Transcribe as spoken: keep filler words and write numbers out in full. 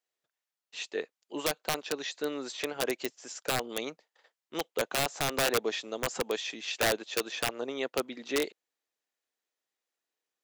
İşte uzaktan çalıştığınız için hareketsiz kalmayın. Mutlaka sandalye başında, masa başı işlerde çalışanların yapabileceği